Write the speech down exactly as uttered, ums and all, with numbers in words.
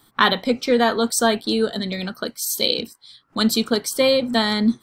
add a picture that looks like you, and then you're going to click save. Once you click save, then